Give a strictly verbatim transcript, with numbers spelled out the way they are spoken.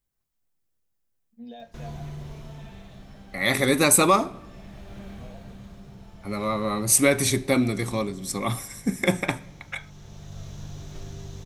لا، سبعة. يعني هي خليتها سبعة. اه. انا ما, ما ما سمعتش التامنة دي خالص بصراحة.